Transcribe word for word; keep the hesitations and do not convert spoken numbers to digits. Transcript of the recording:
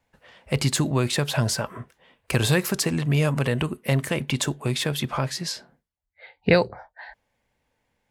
at de to workshops hang sammen. Kan du så ikke fortælle lidt mere om, hvordan du angreb de to workshops i praksis? Jo.